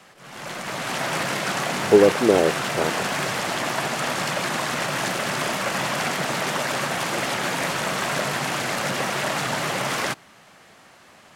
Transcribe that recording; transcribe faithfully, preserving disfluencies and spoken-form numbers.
Блатная хата.